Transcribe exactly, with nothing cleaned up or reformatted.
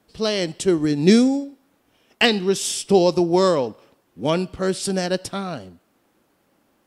planned to renew and restore the world, one person at a time.